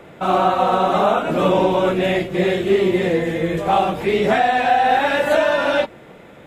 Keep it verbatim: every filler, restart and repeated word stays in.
रोने के लिए काफी है